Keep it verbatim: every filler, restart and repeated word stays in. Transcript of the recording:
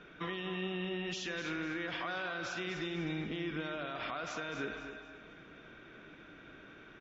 من شر حاسد إذا حسد